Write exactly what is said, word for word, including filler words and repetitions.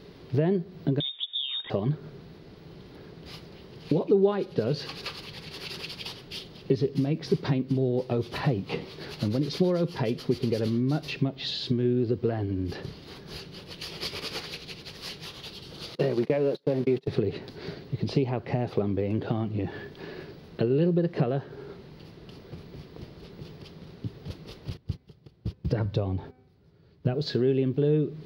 Then I'm going to on. What the white does is it makes the paint more opaque, and when it's more opaque we can get a much much smoother blend. There we go, that's going beautifully. You can see how careful I'm being, can't you? A little bit of colour dabbed on. That was cerulean blue.